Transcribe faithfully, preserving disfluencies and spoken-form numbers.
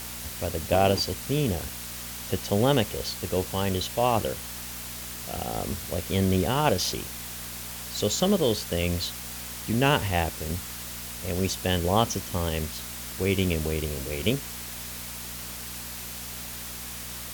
by the goddess Athena to Telemachus to go find his father, um, like in the Odyssey. So some of those things do not happen, and we spend lots of time waiting and waiting and waiting.